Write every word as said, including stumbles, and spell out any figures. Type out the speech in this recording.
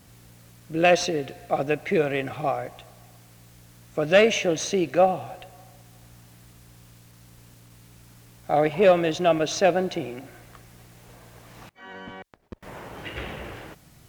Blessed are the pure in heart, for they shall see God. Our hymn is number seventeen.